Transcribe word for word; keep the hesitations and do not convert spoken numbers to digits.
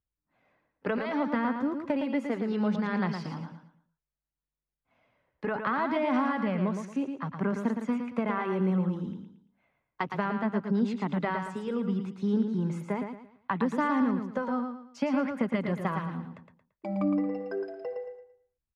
Pro mého tátu, který by se v ní možná našel. Pro A D H D mozky a pro srdce, která je milují. Ať vám tato knížka dodá sílu být tím, kým jste a dosáhnout toho, čeho chcete dosáhnout.